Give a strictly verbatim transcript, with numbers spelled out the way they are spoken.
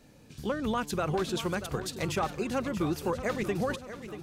Learn lots about horses from experts and shop eight hundred booths for everything horse.